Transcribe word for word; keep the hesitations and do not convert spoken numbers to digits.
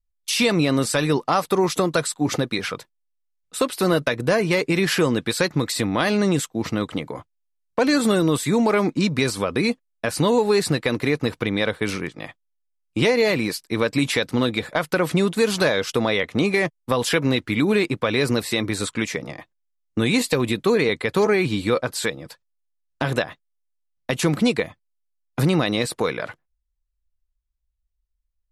Чем я насолил автору, что он так скучно пишет? Собственно, тогда я и решил написать максимально нескучную книгу. Полезную, но с юмором и без воды, основываясь на конкретных примерах из жизни. Я реалист, и в отличие от многих авторов не утверждаю, что моя книга — волшебная пилюля и полезна всем без исключения. Но есть аудитория, которая ее оценит. Ах да. О чем книга? Внимание, спойлер.